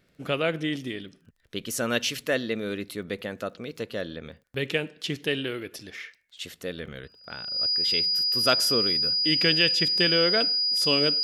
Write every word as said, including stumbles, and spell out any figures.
Bu kadar değil diyelim. Peki sana çift elle mi öğretiyor backend atmayı, tek elle mi? Backend çift elle öğretilir. Çift elle mi öğret? Ha, bak şey tuzak soruydu. İlk önce çift elle öğren, sonra